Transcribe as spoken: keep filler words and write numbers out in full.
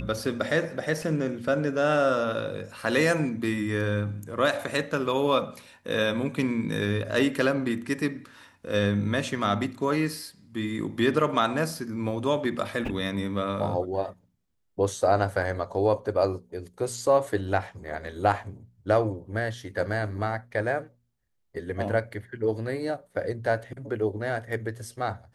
بس بحس بحس ان الفن ده حاليا بي رايح في حتة اللي هو آه، ممكن آه، اي كلام بيتكتب آه، ماشي مع بيت كويس بي- بيضرب مع الناس، الموضوع بيبقى حلو يعني ما ما. هو بص انا فاهمك، هو بتبقى ال- القصة في اللحن، يعني اللحن لو ماشي تمام مع الكلام اللي اه. متركب في الأغنية، فأنت هتحب الأغنية، هتحب تسمعها.